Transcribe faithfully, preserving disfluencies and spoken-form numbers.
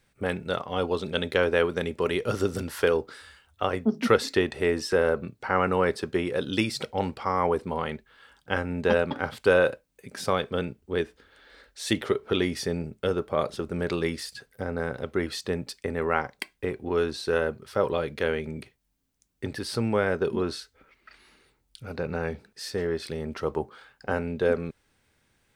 meant that I wasn't gonna go there with anybody other than Phil. I trusted his um, paranoia to be at least on par with mine. And um, after excitement with secret police in other parts of the Middle East and a, a brief stint in Iraq, it was uh, felt like going into somewhere that was, I don't know, seriously in trouble. And um,